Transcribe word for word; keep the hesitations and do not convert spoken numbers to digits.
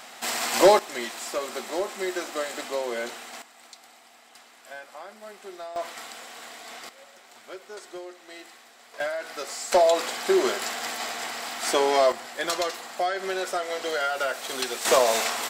goat meat. So the goat meat is going to go in, and I'm going to now, with this goat meat, add the salt to it. So uh, in about five minutes I'm going to add actually the salt.